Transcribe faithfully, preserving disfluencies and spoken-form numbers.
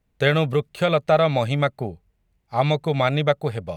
ତେଣୁ ବୃକ୍ଷଲତାର ମହିମାକୁ, ଆମକୁ ମାନିବାକୁ ହେବ ।